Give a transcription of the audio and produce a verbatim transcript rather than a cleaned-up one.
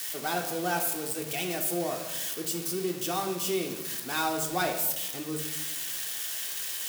The radical left was the Gang of Four, which included Jiang Qing, Mao's wife, and was